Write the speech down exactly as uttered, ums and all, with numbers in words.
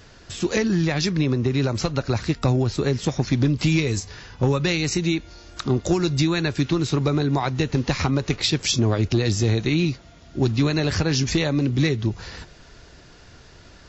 السؤال اللي عجبني من دليل مصدق الحقيقة هو سؤال صحفي بامتياز. هو باهي يا سيدي نقولوا الديوانة في تونس ربما المعدات نتاعها ما تكشفش نوعية الأجزاء هذه، والديوانة اللي خرج فيها من بلاده